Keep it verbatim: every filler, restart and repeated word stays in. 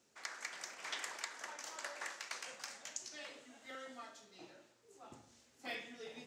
Thank you very much, Anita. Thank you, ladies.